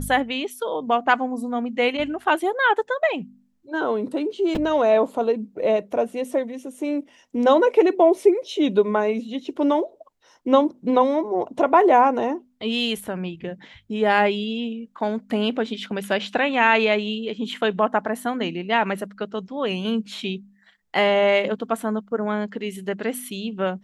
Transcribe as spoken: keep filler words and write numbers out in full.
serviço, botávamos o nome dele e ele não fazia nada também. Não, entendi. Não, é, eu falei, é, trazia serviço assim, não naquele bom sentido, mas de tipo, não, não, não trabalhar, né? Isso, amiga. E aí, com o tempo, a gente começou a estranhar, e aí a gente foi botar pressão nele. Ele, ah, mas é porque eu tô doente, é, eu tô passando por uma crise depressiva.